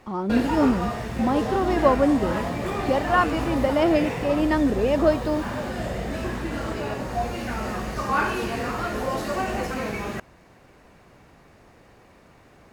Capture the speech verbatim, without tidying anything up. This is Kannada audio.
ಅಂದ್ರೂ ಮೈಕ್ರೋವೇವ್ ಅವನ್ಗೆ ಎರ್ರ ಬಿರ್ರಿ ಬೆಲೆ ಹೇಳಿ ಕೇಳಿ ನಂಗೆ ರೇಗ್ ಹೋಯ್ತು.